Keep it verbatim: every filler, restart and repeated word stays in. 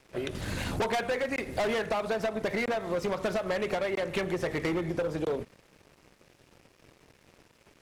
वो कहते हैं कि जी ये अल्ताफ हुसैन साहब की तकरीर है, वसीम अख्तर साहब मैं नहीं कर रहा, ये एमकेएम की सेक्रेटेरिएट की तरफ से जो